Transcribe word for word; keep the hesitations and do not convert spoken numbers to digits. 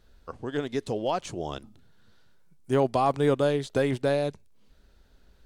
We're going to get to watch one. The old Bob Neal days, Dave's dad.